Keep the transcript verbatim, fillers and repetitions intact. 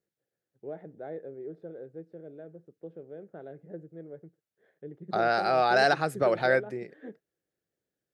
واحد عاي... بيقول شغل ازاي تشغل لعبه ستاشر رام على جهاز اتنين رام. اه على آلة حاسبة والحاجات دي.